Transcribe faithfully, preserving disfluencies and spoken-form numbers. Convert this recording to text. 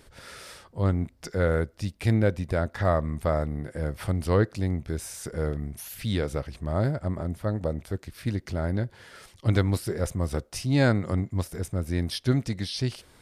Und äh, die Kinder, die da kamen, waren äh, von Säugling bis ähm, vier, sag ich mal, am Anfang, waren wirklich viele kleine. Und dann musst du erstmal sortieren und musst erstmal sehen, stimmt die Geschichte